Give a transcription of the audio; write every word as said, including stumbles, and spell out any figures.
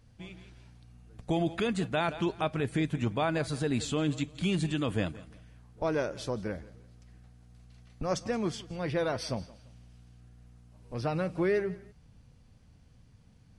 como candidato a prefeito de Ubá nessas eleições de quinze de novembro? Olha, Sodré, nós temos uma geração, Osanã Coelho,